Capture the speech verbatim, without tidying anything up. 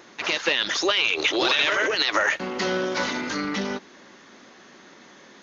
F M, playing whatever, whenever.